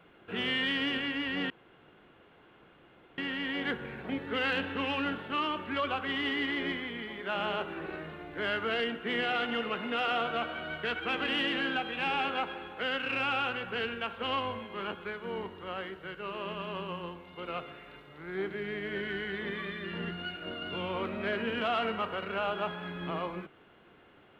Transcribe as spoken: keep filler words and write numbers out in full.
Que es un soplo la vida, que veinte años no es nada, que febril la mirada, errante en las sombras te busca y te nombra. Vivir con el alma cerrada a un